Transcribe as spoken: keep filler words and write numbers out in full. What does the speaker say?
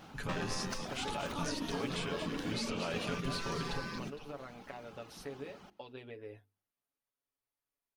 Kreis streiten sich Deutsche und Österreicher bis heute. Menús d'arrencada del C D o D V D.